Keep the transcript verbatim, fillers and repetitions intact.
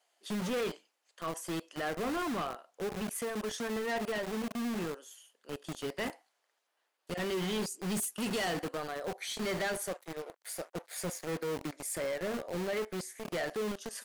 İkinci el tavsiye ettiler bana ama o bilgisayarın başına neler geldiğini bilmiyoruz neticede. Yani ris- riskli geldi bana. O kişi neden satıyor o kısa, o kısa sürede o bilgisayarı? Onlar hep riskli geldi. Onun için